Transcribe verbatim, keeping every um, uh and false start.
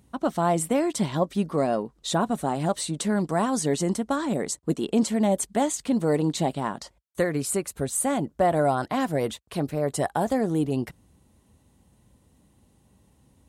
Shopify is there to help you grow. Shopify helps you turn browsers into buyers with the internet's best converting checkout. thirty-six percent better on average compared to other leading